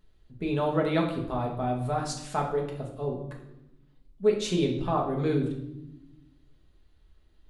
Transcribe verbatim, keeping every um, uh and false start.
being already occupied by a vast fabric of oak, which he in part removed.